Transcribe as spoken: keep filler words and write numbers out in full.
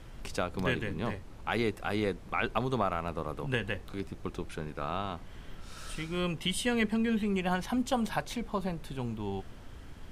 기자 그 말이군요. 네네, 네. 아예 아예 말, 아무도 말 안 하더라도 네네. 그게 디폴트 옵션이다. 지금 디씨형의 평균 수익률이 한 삼 점 사칠 퍼센트 정도